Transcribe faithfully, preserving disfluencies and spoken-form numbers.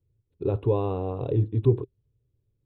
la tua, il, il tuo